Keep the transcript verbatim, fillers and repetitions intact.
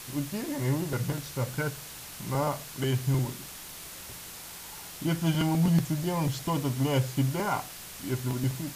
Continueremo questa ma io facevo un po' di studiare un sto da classe da io facevo di